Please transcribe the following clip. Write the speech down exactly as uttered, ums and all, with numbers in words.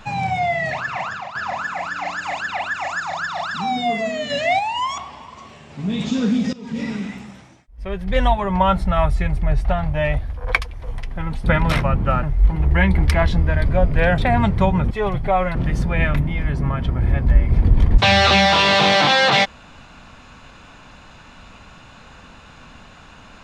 Make sure he's okay. So it's been over a month now since my stunt day. Telling family about that. From the brain concussion that I got there, I haven't told me. Still recovering. This way I'm near as much of a headache.